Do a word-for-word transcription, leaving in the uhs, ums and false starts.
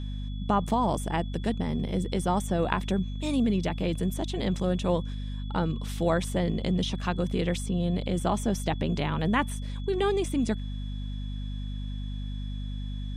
Bob Falls at the Goodman is, is also, after many, many decades and such an influential um, force in, in the Chicago theater scene, is also stepping down. And that's, we've known these things are